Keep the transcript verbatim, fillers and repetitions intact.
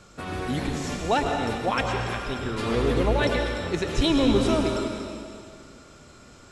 You can select and watch it. I think you're really going to like it. Is it Teemu Musubi?